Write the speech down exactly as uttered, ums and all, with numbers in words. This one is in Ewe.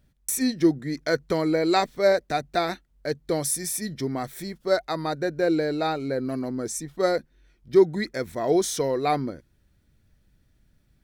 Si dzogoe etɔ̃ le la ƒe tata etɔ̃ si si dzomafi ƒe amadede le la le nɔnɔme si ƒe dzogoe eveawo sɔ la me.